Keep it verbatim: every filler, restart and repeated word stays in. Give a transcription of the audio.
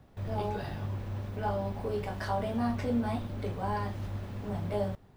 เราเราคุยกับเขาได้มากขึ้นไหมหรือว่าเหมือนเดิม